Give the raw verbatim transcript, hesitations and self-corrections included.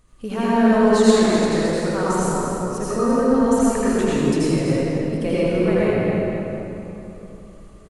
He had no more strength to go to the castle, so calling the passing countryman to him, he gave him a ring.